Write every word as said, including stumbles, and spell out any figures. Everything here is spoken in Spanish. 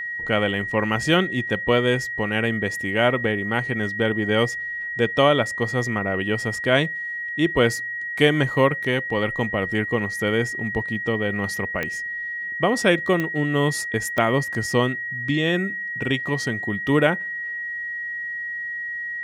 de la información y te puedes poner a investigar, ver imágenes, ver videos de todas las cosas maravillosas que hay. Y pues, qué mejor que poder compartir con ustedes un poquito de nuestro país. Vamos a ir con unos estados que son bien ricos en cultura.